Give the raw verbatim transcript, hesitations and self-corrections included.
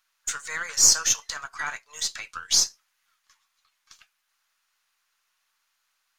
for various social democratic newspapers.